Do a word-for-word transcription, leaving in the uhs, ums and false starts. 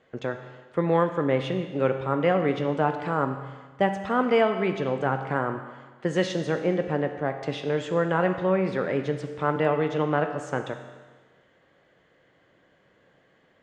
For more information, you can go to palmdale regional dot com. That's palmdale regional dot com. Physicians are independent practitioners who are not employees or agents of Palmdale Regional Medical Center.